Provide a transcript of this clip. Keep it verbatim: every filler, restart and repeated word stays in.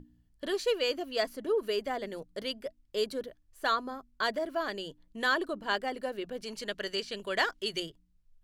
ఋషి వేదవ్యాసుడు వేదాలను రిగ్, యజుర్, సామ, అథర్వ అనే నాలుగు భాగాలుగా విభజించిన ప్రదేశం కూడా ఇదే.